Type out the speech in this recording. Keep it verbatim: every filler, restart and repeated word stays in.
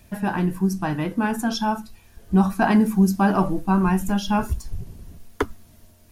für eine Fußball-Weltmeisterschaft noch für eine Fußball-Europameisterschaft.